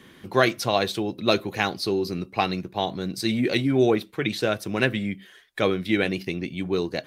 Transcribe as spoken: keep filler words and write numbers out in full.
great ties to all the local councils and the planning departments. Are you are you always pretty certain whenever you go and view anything that you will get